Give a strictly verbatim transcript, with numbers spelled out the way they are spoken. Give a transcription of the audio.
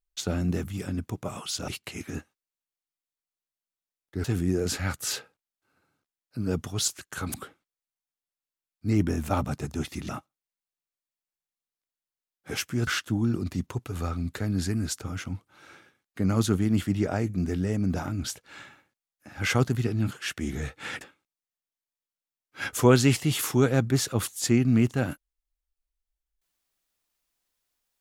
sahen, der wie eine Puppe aussah. Ich Kegel. Der hatte wie das Herz in der Brust krank. Nebel waberte durch die La. Er spürt Stuhl und die Puppe waren keine Sinnestäuschung, genauso wenig wie die eigene lähmende Angst. Er schaute wieder in den Spiegel. Vorsichtig fuhr er bis auf zehn Meter